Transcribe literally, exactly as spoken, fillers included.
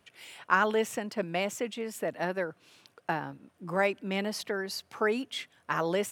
I listen to messages that other um, great ministers preach. I listen